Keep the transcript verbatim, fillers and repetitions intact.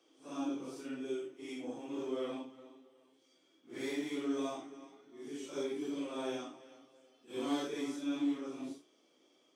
president T Muhammad വേണം, വേദിയിലുള്ള വിശിഷ്ട വ്യക്തിത്വങ്ങളായ ജമാഅത്തെ ഇസ്ലാമിയുടെ